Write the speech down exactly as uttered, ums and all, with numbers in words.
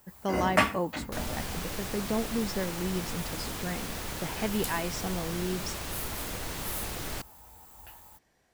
the live oaks were affected because they don't lose their leaves until spring. The heavy ice on the leaves